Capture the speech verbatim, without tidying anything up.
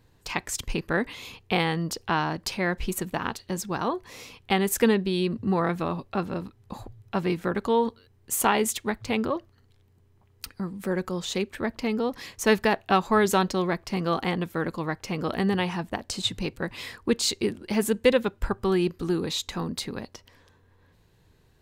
text paper and uh, tear a piece of that as well. And it's going to be more of a, of a, of a vertical sized rectangle or vertical shaped rectangle. So I've got a horizontal rectangle and a vertical rectangle. And then I have that tissue paper, which has a bit of a purpley bluish tone to it.